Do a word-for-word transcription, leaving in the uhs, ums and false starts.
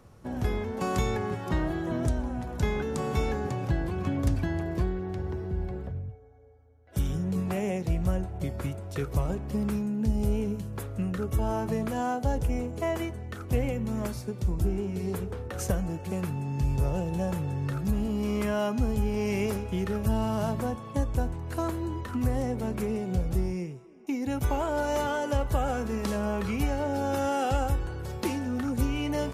ඉන්නේරිමල් පිපිච්ච පාට නින්නේ නුඹ පාවෙලා වගේ ඇවිත් ප්‍රේම අසපුවේ සඳකන් නිවලන් මේ ආමයේ ඉරාවත් නැතක්කම් නෑ වගේ ලදේ ඉර පායාල පාවෙලා ගියා